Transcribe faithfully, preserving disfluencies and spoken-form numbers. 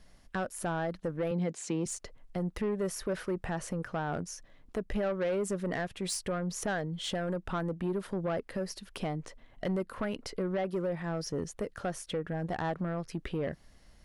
Outside, the rain had ceased, and through the swiftly passing clouds, the pale rays of an after-storm sun shone upon the beautiful white coast of Kent and the quaint, irregular houses that clustered round the Admiralty Pier.